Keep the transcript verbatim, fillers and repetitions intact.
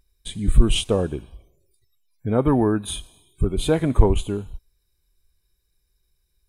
you first started. In other words, for the second coaster,